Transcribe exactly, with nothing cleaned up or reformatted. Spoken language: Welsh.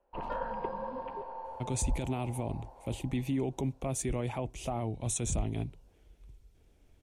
agos i Gaernarfon, felly bydd hi o gwmpas i roi help llaw os oes angen.